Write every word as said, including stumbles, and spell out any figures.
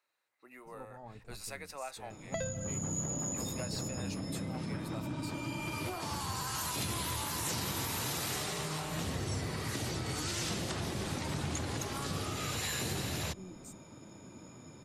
When you were, it was the second to last home game. You guys finished with two home games left in the season.